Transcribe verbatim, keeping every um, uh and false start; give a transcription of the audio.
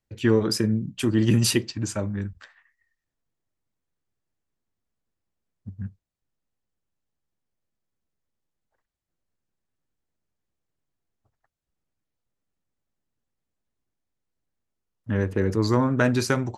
Ki o senin çok ilgini çekeceğini sanmıyorum. Hı hı. Evet evet, o zaman bence sen bu